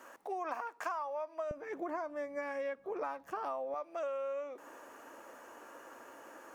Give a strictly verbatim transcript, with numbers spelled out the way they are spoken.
กูรักเขาว่ามึงให้กูทำยังไงอะกูรักเขาว่ามึง